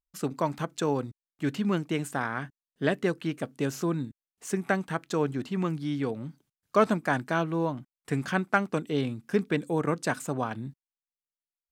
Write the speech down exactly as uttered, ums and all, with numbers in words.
สุมกองทัพโจรอยู่ที่เมืองเตียงสาและเตียวกีกับเตียวซุ่นซึ่งตั้งทัพโจรอยู่ที่เมืองยีหยงก็ทำการก้าวล่วงถึงขั้นตั้งตนเองขึ้นเป็นโอรสจากสวรรค์